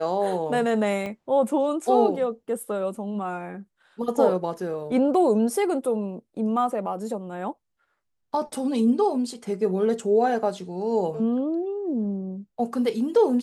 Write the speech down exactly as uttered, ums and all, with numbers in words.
네네네. 어, 좋은 어, 추억이었겠어요, 정말. 어, 맞아요, 맞아요. 인도 음식은 좀 입맛에 맞으셨나요? 아, 저는 인도 음식 되게 원래 좋아해가지고, 음, 어, 근데 인도